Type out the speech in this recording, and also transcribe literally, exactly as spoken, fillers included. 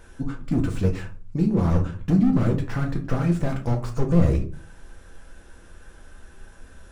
Beautifully. Meanwhile, do you mind trying to drive that ox away?"